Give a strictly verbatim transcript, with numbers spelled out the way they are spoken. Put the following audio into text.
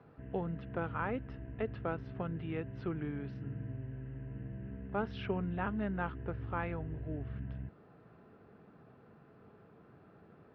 und bereit, etwas von dir zu lösen, was schon lange nach Befreiung ruft.